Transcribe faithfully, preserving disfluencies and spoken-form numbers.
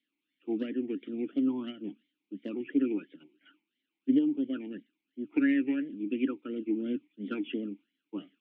当該정도 등록 설명을 하러 물자로 세력을 발생합니다. 이번 법안에는 우크라이나에 보한 이백일억 달러 규모의 군사 지원과